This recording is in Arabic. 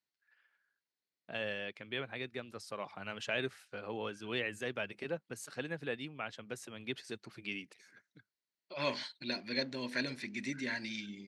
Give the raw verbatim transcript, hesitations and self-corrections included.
آه كان بيعمل حاجات جامده الصراحه. انا مش عارف هو إز- وقع ازاي بعد كده، بس خلينا في القديم عشان بس ما نجيبش سيرته في الجديد. اه لا بجد هو فعلا في الجديد يعني